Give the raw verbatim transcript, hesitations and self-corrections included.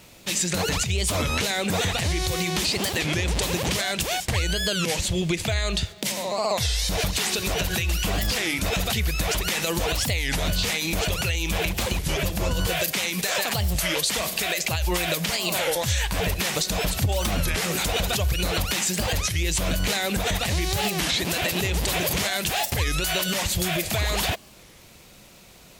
Faces like the tears of a clown, but everybody wishing that they lived on the ground, praying that the lost will be found. Oh, just another link in the chain, keeping things together and staying unchanged. Don't blame anybody for the world of the game. That life will feel stuck and it's like we're in the rain, and it never stops pouring down, dropping on our faces like the tears of a clown, but everybody wishing that they lived on the ground, praying that the lost will be found.